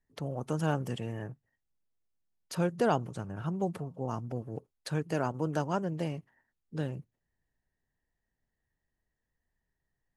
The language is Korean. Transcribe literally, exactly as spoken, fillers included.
또 어떤 사람들은 절대로 안 보잖아요. 한 번 보고 안 보고 절대로 안 본다고 하는데, 네.